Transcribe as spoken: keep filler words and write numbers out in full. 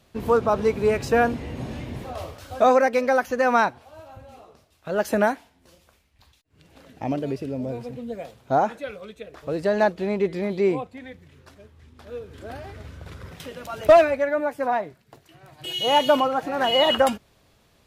ফুল public reaction ও ওরা কেঙ্কা লাগছে দে আমাক ভালো লাগছে না আমারটা বেশি লম্বা হয়েছে হ্যাঁ হলিচল না ট্রিনিটি ট্রিনিটি ও ট্রিনিটি ওই ভাই কিরকম লাগছে ভাই একদম মজা লাগছে না একদম